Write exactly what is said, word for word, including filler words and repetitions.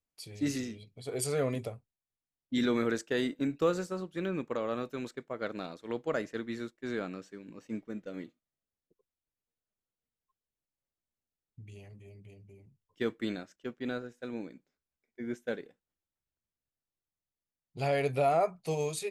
Sí, Sí, sí, sí, sí. Eso, eso se ve bonita. y lo mejor es que hay en todas estas opciones, no, por ahora no tenemos que pagar nada, solo por ahí servicios que se van, no sé, unos cincuenta mil. Bien, bien, bien, bien. ¿Qué opinas? ¿Qué opinas hasta el momento? ¿Qué te gustaría? La verdad, todo